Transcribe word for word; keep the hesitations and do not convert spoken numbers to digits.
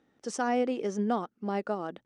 Society is not my God.